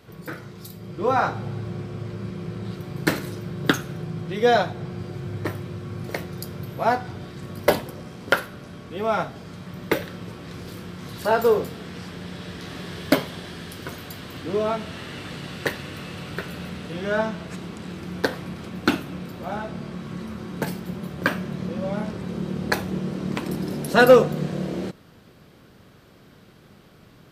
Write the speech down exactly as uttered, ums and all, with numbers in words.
Dua. Tiga. Empat. Lima. Satu. Dua. Tiga. Empat. Lima. Satu.